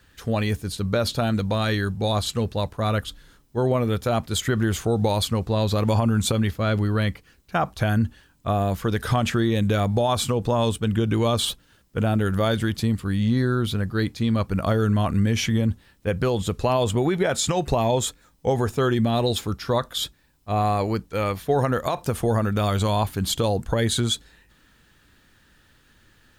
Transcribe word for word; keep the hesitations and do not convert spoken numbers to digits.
twentieth. It's the best time to buy your Boss snowplow products. We're one of the top distributors for Boss snowplows. Out of one hundred seventy-five, we rank top ten uh, for the country. And uh, Boss snowplow has been good to us. Been on their advisory team for years, and a great team up in Iron Mountain, Michigan, that builds the plows. But we've got snowplows, over thirty models for trucks, uh, with uh, four hundred up to four hundred dollars off installed prices.